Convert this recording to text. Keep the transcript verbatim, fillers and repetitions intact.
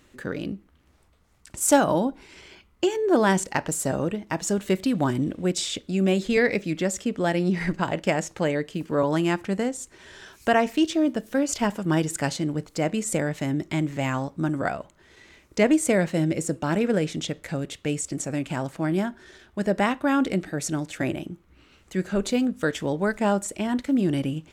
Kareen. So in the last episode, episode fifty-one, which you may hear if you just keep letting your podcast player keep rolling after this, but I featured the first half of my discussion with Debbie Seraphim and Val Monroe. Debbie Seraphim is a body relationship coach based in Southern California with a background in personal training. Through coaching, virtual workouts, and community,